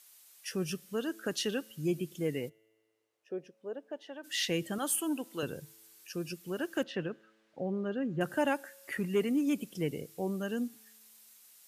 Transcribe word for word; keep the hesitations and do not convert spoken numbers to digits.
çocukları kaçırıp yedikleri, çocukları kaçırıp şeytana sundukları, çocukları kaçırıp onları yakarak küllerini yedikleri, onların